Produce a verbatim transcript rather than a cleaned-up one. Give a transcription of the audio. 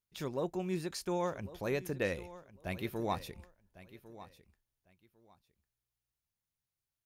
your local music store and play it today. Thank you for watching. Thank you for watching.